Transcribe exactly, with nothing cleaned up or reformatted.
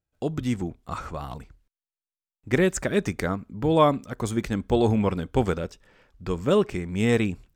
obdivu a chvály. Grécka etika bola, ako zvyknem polohumorne povedať, do veľkej miery